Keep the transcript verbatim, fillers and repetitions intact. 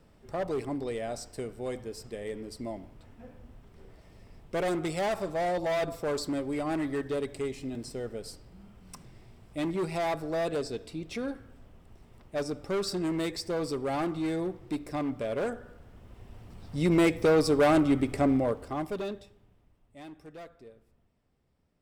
probably humbly ask to avoid this day and this moment. But on behalf of all law enforcement, we honor your dedication and service. And you have led as a teacher, as a person who makes those around you become better. You make those around you become more confident and productive.